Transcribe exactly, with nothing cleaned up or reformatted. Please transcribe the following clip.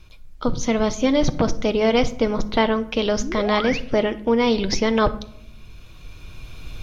Observaciones posteriores demostraron que los canales fueron una ilusión óptica.